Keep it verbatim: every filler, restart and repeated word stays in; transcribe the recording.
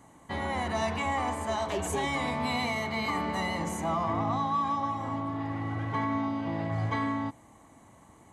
I guess I'll sing it in this song.